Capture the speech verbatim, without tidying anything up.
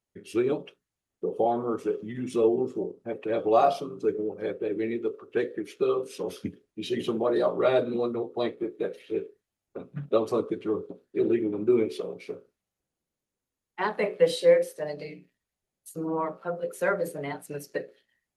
exempt. The farmers that use those will have to have license. They won't have to have any of the protective stuff. So you see somebody out riding one, don't think that that's it. Don't think that you're illegal in doing so. So I think the sheriff's gonna do some more public service announcements, but